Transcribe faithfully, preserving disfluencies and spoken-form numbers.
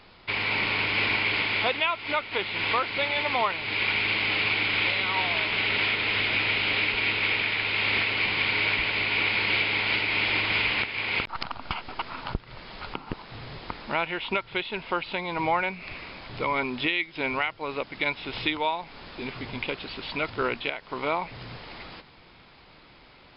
Heading out snook fishing, first thing in the morning. We're out here snook fishing first thing in the morning, throwing jigs and Rapalas up against the seawall, seeing if we can catch us a snook or a Jack Crevalle.